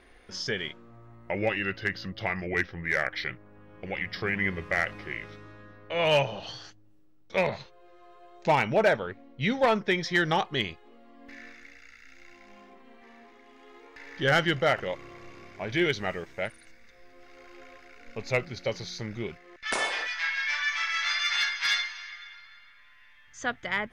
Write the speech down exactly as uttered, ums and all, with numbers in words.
The city. I want you to take some time away from the action. I want you training in the Batcave. Oh. Ugh. Fine, whatever. You run things here, not me. Do you have your backup? I do, as a matter of fact. Let's hope this does us some good. Sup, Dad?